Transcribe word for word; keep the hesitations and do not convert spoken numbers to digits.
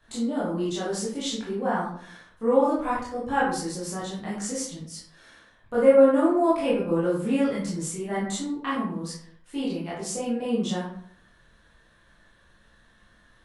to know each other sufficiently well for all the practical purposes of such an existence, but they were no more capable of real intimacy than two animals feeding at the same manger.